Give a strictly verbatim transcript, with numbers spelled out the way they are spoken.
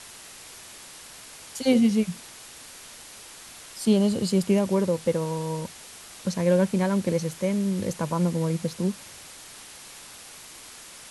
Sí, sí, sí. Sí, en eso sí estoy de acuerdo, pero, o sea, creo que al final, aunque les estén estafando, como dices tú,